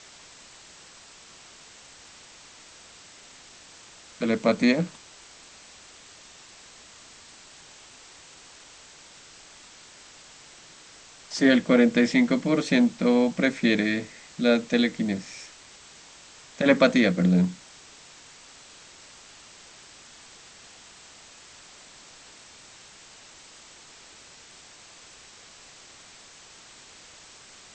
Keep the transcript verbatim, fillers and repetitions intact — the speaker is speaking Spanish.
Telepatía. Sí, el cuarenta y cinco por ciento prefiere la telequinesis. Telepatía, perdón.